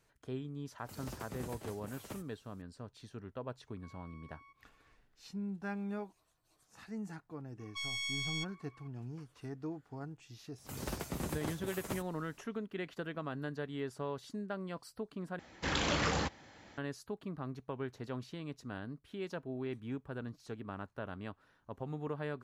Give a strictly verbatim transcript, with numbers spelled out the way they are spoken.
개인이 사천사백억여 원을 순매수하면서 지수를 떠받치고 있는 상황입니다. 신당역 살인 사건에 대해서 윤석열 대통령이 제도 보완 지시했습니다. 네, 윤석열 대통령은 오늘 출근길에 기자들과 만난 자리에서 신당역 스토킹 살인 의 스토킹 방지법을 제정 시행했지만 피해자 보호에 미흡하다는 지적이 많았다라며 법무부로 하여금